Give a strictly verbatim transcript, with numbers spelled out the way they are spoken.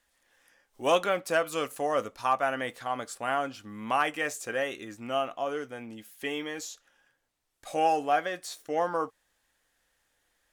Welcome to episode four of the Pop Anime Comics Lounge. My guest today is none other than the famous Paul Levitz, former